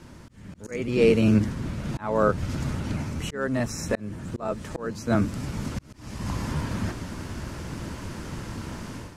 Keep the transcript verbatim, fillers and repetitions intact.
radiating our pureness and love towards them.